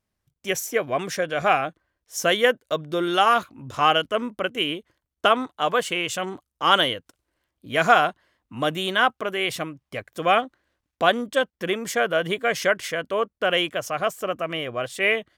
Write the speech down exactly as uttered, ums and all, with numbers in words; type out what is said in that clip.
इत्यस्य वंशजः सैयद् अब्दुल्लाह् भारतं प्रति तम् अवशेषम् आनयत्, यः मदीनाप्रदेशं त्यक्त्वा पञ्चत्रिंशदधिकषड्शतोत्तरैकसहस्रतमे वर्षे